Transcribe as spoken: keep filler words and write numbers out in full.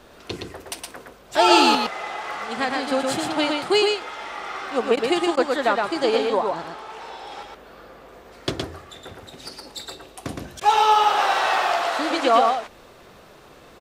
哎，你看这球轻推推，又没推出个质量，推的也软。十比九。